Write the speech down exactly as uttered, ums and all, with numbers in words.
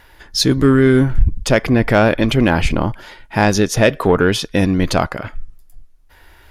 Subaru Technica International has its headquarters in Mitaka.